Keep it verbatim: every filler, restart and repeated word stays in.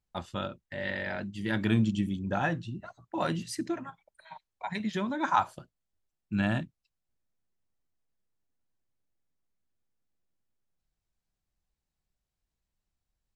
Rafa é a, divi- a grande divindade, ela pode se tornar a religião da garrafa, né?